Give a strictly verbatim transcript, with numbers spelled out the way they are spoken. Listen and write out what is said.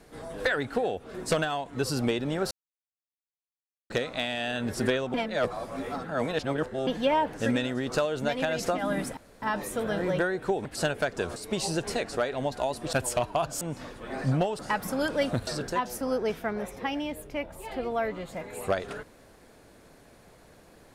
Very cool. So now this is made in the U S A. Okay, and it's available yeah. yeah. in many retailers and many that kind retailers. of stuff. Absolutely. Very cool. Percent effective. Species of ticks, right? Almost all species. That's awesome. Most. Absolutely. Species of ticks? Absolutely. From the tiniest ticks to the largest ticks. Right.